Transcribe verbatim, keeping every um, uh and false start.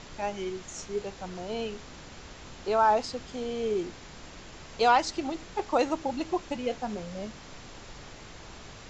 Carreira Cira também. Eu acho que. Eu acho que muita coisa o público cria também, né?